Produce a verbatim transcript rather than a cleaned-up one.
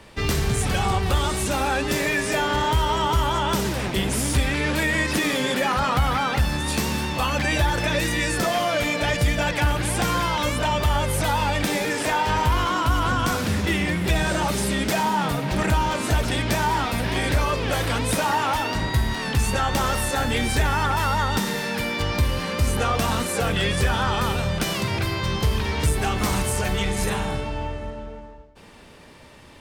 Сдаваться нельзя и силы терять, под яркой звездой дойти до конца. Сдаваться нельзя, и вера в себя, брат за тебя, вперед до конца. Сдаваться нельзя, сдаваться нельзя, сдаваться нельзя.